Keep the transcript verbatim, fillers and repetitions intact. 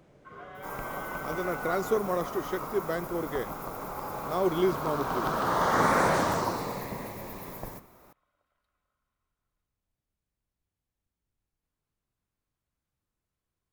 ಅದನ್ನು ಟ್ರಾನ್ಸ್ಫರ್ ಮಾಡೋಷ್ಟು ಶಕ್ತಿ ಬ್ಯಾಂಕ್ ಅವ್ರಿಗೆ ನಾವು ರಿಲೀಸ್ ಮಾಡ್ಬಿಡ್ತೀವಿ.